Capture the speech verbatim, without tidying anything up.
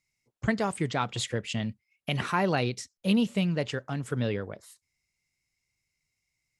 print off your job description and highlight anything that you're unfamiliar with.